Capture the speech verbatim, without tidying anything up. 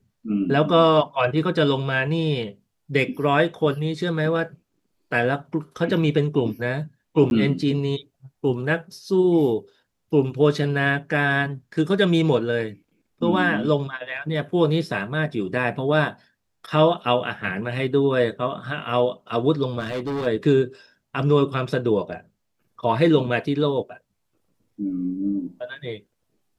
อืมแล้วก็ก่อนที่เขาจะลงมานี่เด็กร้อยคนนี่เชื่อไหมว่าแต่ละกลุ่มเขาจะมีเป็นกลุ่มนะกลุ่มอืมเอนจิเนียร์กลุ่มนักสู้กลุ่มโภชนาการคือเขาจะมีหมดเลยเพอืราะว่ามลงมาแล้วเนี่ยพวกนี้สามารถอยู่ได้เพราะว่าเขาเอาอาหารมาให้ด้วยเขาเอาอาวุธลงมาให้ด้วยคืออำนวยความสะดวกอ่ะขอให้ลงมาที่โลกอ่ะอืม เท่านั้นเอง